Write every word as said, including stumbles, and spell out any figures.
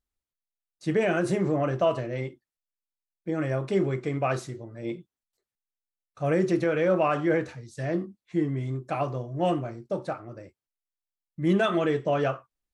慈悲人嘅天父，我哋多謝你，俾我哋有機會敬拜侍奉你。求你藉着你嘅話語去提醒、勸勉、教導、安慰、督責我哋，免得我哋墮入